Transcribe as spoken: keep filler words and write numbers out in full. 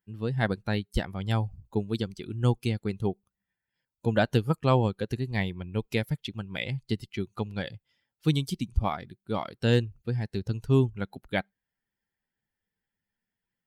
với hai bàn tay chạm vào nhau cùng với dòng chữ Nokia quen thuộc. Cũng đã từ rất lâu rồi, kể từ cái ngày mà Nokia phát triển mạnh mẽ trên thị trường công nghệ, với những chiếc điện thoại được gọi tên với hai từ thân thương là cục gạch.